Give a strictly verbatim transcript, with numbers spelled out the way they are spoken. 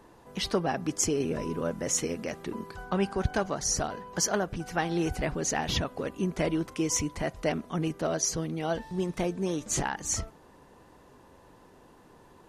és további céljairól beszélgetünk. Amikor tavasszal az alapítvány létrehozásakor interjút készíthettem Anita asszonnyal, mintegy négyszáz